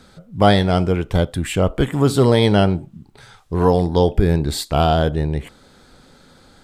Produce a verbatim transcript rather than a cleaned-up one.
bij een andere tattoo shop. Ik was alleen aan rondlopen in de stad en ik